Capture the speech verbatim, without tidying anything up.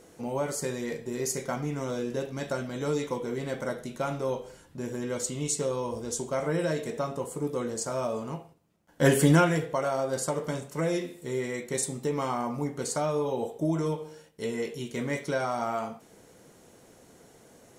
moverse de, de ese camino del death metal melódico que viene practicando desde los inicios de su carrera y que tantos frutos les ha dado, ¿no? El final es para The Serpent's Trail, eh, que es un tema muy pesado, oscuro, eh, y que mezcla